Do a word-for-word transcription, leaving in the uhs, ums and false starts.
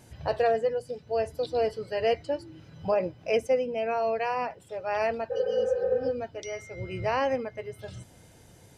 a través de los impuestos o de sus derechos. Bueno, ese dinero ahora se va en materia de salud, en materia de seguridad, en materia de